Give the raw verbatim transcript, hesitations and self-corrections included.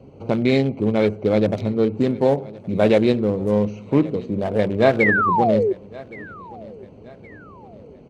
También que una vez que vaya pasando el tiempo y vaya viendo los frutos y la realidad de lo que supone